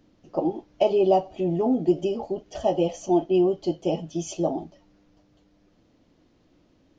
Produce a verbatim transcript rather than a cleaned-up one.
Elle est la plus longue des routes traversant les hautes terres d'Islande.